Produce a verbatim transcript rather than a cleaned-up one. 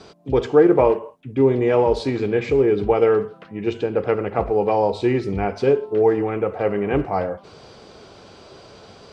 what's great about doing the L L Cs initially is whether you just end up having a couple of L L Cs and that's it, or you end up having an empire.